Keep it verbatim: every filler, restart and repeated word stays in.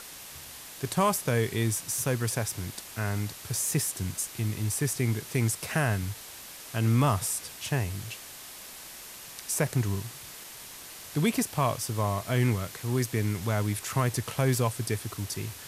The task, though, is sober assessment and persistence in insisting that things can and must change. Second rule. The weakest parts of our own work have always been where we've tried to close off a difficulty